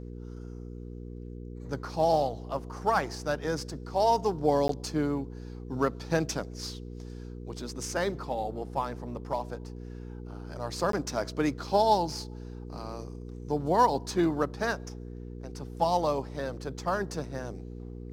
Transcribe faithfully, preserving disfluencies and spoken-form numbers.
the call of Christ, that is to call the world to repentance, which is the same call we'll find from the prophet uh, in our sermon text. But he calls uh, the world to repent and to follow him, to turn to him.